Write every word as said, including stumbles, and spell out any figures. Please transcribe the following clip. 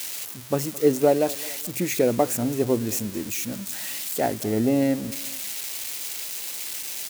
Basit ezberler. iki üç kere baksanız yapabilirsiniz diye düşünüyorum. Gel gelelim